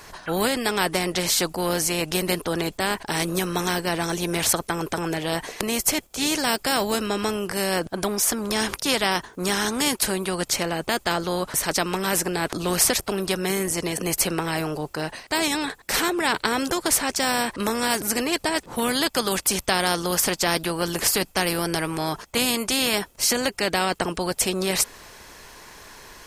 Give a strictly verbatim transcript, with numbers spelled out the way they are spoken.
When nga den reshigo ze genden toneta nyam mga garang li mersak tang tang nara ni cheti la ka we mamang dongsim nyam kira nyang chonjo ga chela da talo saja mga zgna loser tongje men zne ne che mga yong go ka ta yang camera amdo ka saja mga zgne ta horle ka lor chi tara loser ja jo ga likse tar yo nar mo ten di shil ka da tang bo ga chenyer